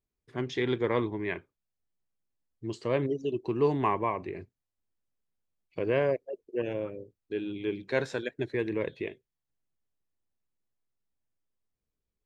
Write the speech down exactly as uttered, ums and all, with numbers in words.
تفهمش ايه اللي جرى لهم يعني. مستواهم نزل كلهم مع بعض يعني. فده أدى لل- للكارثة اللي احنا فيها دلوقتي يعني.